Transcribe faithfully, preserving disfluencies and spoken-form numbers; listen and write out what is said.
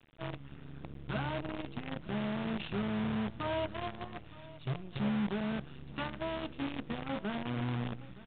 把你贴在手怀，轻轻地代替表白。